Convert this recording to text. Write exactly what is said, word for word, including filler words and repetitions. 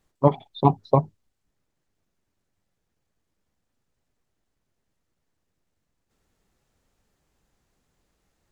صح صح صح.